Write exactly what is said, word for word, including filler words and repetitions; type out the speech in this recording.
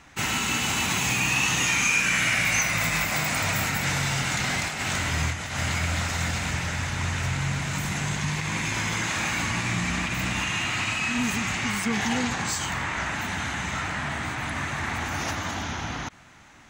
Isolante.